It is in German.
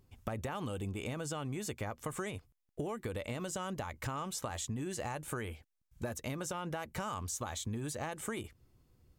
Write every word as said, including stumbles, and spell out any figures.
by downloading the Amazon Music app for free or go to amazon.com slash news ad free. That's amazon.com slash news ad free.